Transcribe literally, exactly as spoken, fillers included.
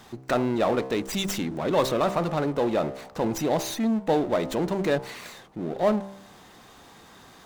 更有力地支持委內瑞拉反對派領導人同自我宣佈為總統嘅胡安